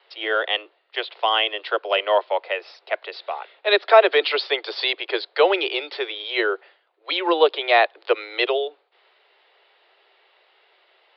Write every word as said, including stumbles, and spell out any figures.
year, and just fine, and triple A Norfolk has kept his spot. And it's kind of interesting to see because going into the year, we were looking at the middle